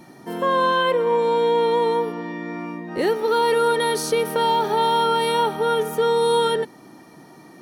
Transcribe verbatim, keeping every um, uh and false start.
يفغرون الشفاهة ويهزون